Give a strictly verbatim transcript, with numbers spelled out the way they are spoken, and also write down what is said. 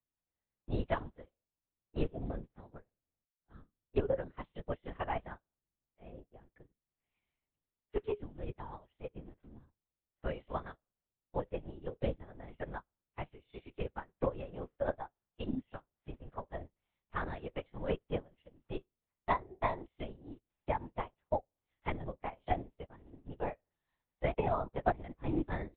比较的业务门道了啊。有的人还是不是还来的，哎，两个，就这种味道谁顶得住呢？所以说呢，我建议有对象的男生呢，还是试试这款左眼有色的冰爽细晶口喷，它呢也被称为见闻神器，淡淡水意，香带臭，还能够改善嘴巴的腻味儿。所以哦，这款人参与喷